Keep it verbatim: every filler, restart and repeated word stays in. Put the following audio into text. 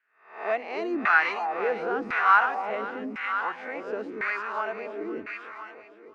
When anybody gives us a lot of attention or treats us the way we want to be treated.